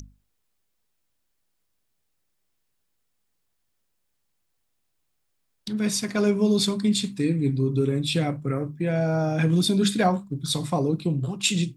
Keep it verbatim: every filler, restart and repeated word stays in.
Vai ser aquela evolução que a gente teve do- durante a própria Revolução Industrial. O pessoal falou que um monte de